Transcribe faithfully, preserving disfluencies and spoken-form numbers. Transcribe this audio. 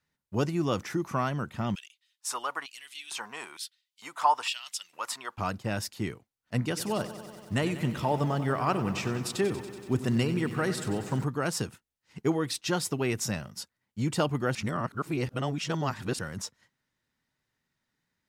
Whether you love true crime or comedy, celebrity interviews or news, you call the shots on what's in your podcast queue. And guess what? Now you can call them on your auto insurance too with the Name Your Price tool from Progressive. It works just the way it sounds. You tell Progressive your insurance.